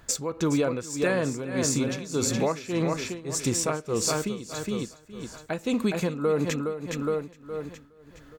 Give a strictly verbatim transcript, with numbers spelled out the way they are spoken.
So what do we understand when we see Jesus washing his disciples' feet? I think we can learn to learn to learn.